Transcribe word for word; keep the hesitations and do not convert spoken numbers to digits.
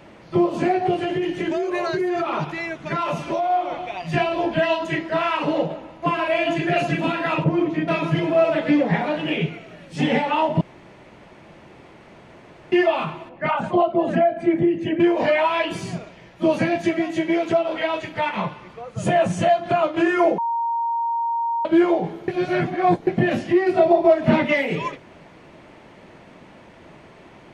duzentos e vinte mil no dia, gastou de aluguel de carro, parente desse vagabundo que tá filmando aqui, não rela de mim. Se relar um gastou duzentos e vinte mil reais, duzentos e vinte mil de aluguel de carro, sessenta mil, mil de pesquisa, vou bancar gay.